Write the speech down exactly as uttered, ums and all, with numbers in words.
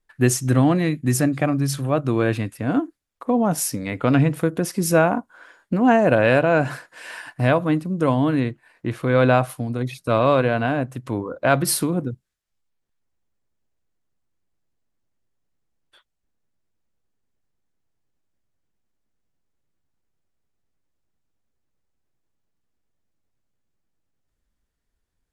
desse drone dizendo que era um disco voador. Aí a gente, hã? Como assim? Aí quando a gente foi pesquisar, não era, era realmente um drone. E foi olhar a fundo a história, né? Tipo, é absurdo.